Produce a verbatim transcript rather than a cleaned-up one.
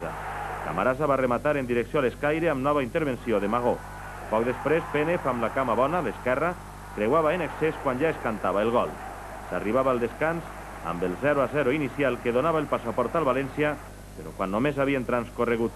Camarasa va rematar en direcció a l'escaire amb nova intervenció de Magó. Poc després, Pérez, amb la cama bona, l'esquerra, creuava en excés quan ja es cantava el gol. S'arribava al descans amb el zero a zero inicial que donava el passaport al València, però quan només havien transcorregut